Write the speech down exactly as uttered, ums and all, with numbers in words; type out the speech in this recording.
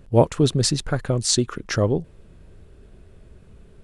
What was Missus Packard's secret trouble?